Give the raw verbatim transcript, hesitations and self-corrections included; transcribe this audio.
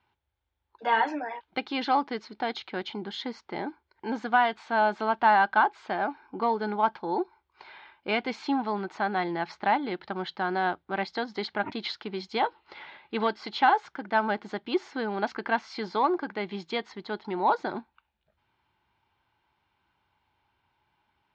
Да, знаю. Такие желтые цветочки очень душистые. Называется золотая акация, Golden Wattle. И это символ национальной Австралии, потому что она растет здесь практически везде. И вот сейчас, когда мы это записываем, у нас как раз сезон, когда везде цветет мимоза.